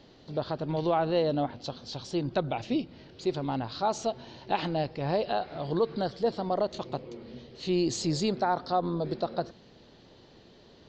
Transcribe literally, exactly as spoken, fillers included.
خاطر الموضوع هذا أنا واحد شخصيا نتبع فيه بصفة معناها خاصة. احنا كهيئة غلطنا ثلاثة مرات فقط في السيزي نتاع أرقام بطاقة